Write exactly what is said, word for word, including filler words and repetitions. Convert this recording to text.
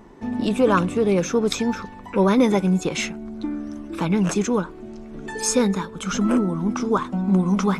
一句两句的也说不清楚，我晚点再给你解释。反正你记住了，现在我就是慕容朱婉，慕容朱婉